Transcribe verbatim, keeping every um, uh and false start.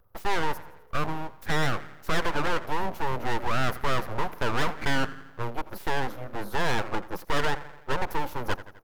So, um, so, sounds like a real game changer if you ask us. Look for healthcare and get the service you deserve with Discover. Limitations